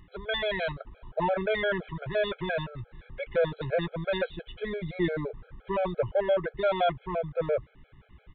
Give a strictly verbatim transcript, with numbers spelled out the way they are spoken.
The man or man from heaven becomes and has a message to you from the Lord God, from the